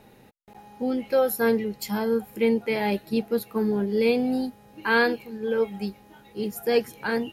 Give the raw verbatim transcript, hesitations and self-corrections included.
Juntos han luchado frente a equipos como Lenny and Lovely y Sex and